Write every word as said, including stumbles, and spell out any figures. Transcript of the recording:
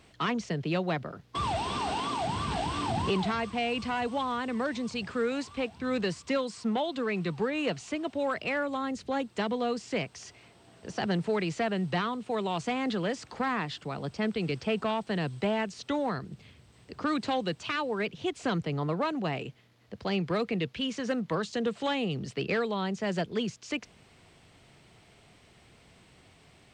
I'm Cynthia Weber. In Taipei, Taiwan, emergency crews picked through the still smoldering debris of Singapore Airlines Flight double oh six. The seven forty-seven bound for Los Angeles crashed while attempting to take off in a bad storm. The crew told the tower it hit something on the runway. The plane broke into pieces and burst into flames. The airline says at least six